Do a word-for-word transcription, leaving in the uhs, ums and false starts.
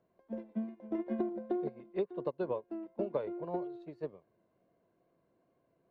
F と例えば今回この シーセブン